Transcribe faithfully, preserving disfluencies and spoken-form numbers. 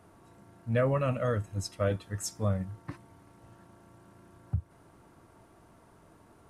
No one on earth has tried to explain.